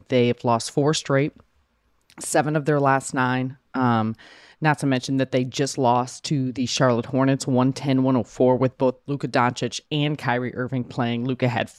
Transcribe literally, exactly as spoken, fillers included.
They've lost four straight, seven of their last nine. Um, not to mention that they just lost to the Charlotte Hornets one ten to one oh four with both Luka Doncic and Kyrie Irving playing. Luka had